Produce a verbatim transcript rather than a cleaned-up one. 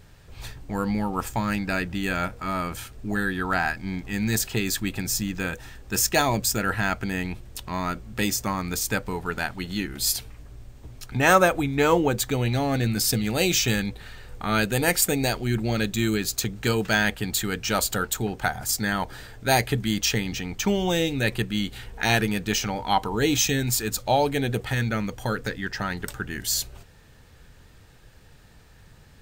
or a more refined idea of where you're at. And in this case, we can see the, the scallops that are happening uh, based on the step over that we used. Now that we know what's going on in the simulation, uh, the next thing that we would want to do is to go back and to adjust our toolpaths. Now, that could be changing tooling, that could be adding additional operations. It's all going to depend on the part that you're trying to produce.